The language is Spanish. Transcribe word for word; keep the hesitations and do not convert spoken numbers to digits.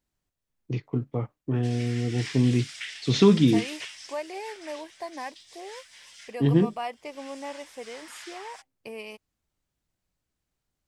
Disculpa, me, me confundí. Suzuki. ¿Sabéis cuáles me gustan harto? Pero como Ujú. parte, como una referencia, eh,